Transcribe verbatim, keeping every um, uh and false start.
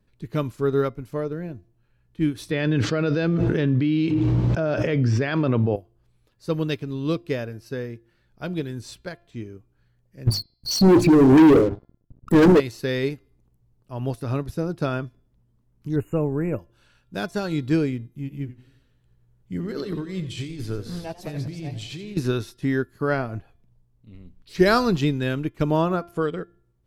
to come further up and farther in, to stand in front of them and be uh, examinable, someone they can look at and say, I'm going to inspect you and see if you're real. And they say, almost one hundred percent of the time, you're so real. That's how you do it. You, you, you, you really read Jesus That's and be saying. Jesus to your crowd, mm-hmm. challenging them to come on up further